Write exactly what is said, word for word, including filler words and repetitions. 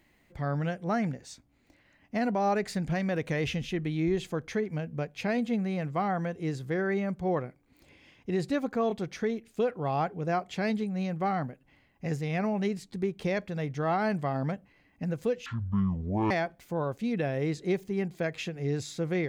permanent lameness. Antibiotics and pain medication should be used for treatment, but changing the environment is very important. It is difficult to treat foot rot without changing the environment, as the animal needs to be kept in a dry environment and the foot should be wrapped for a few days if the infection is severe.